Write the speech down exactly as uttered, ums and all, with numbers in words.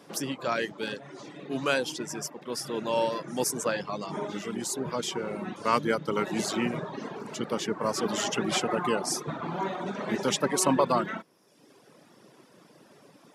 psychika jakby u mężczyzn jest po prostu no, mocno zajechana. Jeżeli słucha się radia, telewizji, czyta się prasę, to rzeczywiście tak jest. I też takie są badania.